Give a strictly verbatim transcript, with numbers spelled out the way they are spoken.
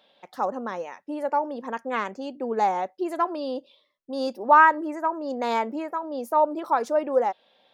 เขาทำไมอะพี่จะต้องมีพนักงานที่ดูแลพี่จะต้องมีมีว่านพี่จะต้องมีแนนพี่จะต้องมีส้มที่คอยช่วยดูแล